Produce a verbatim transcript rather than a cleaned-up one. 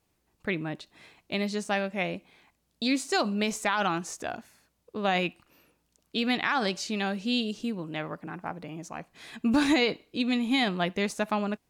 pretty much. And it's just like, okay, you still miss out on stuff. Like, even Alex, you know, he he will never work a nine to five a day in his life. But even him, like, there's stuff I want to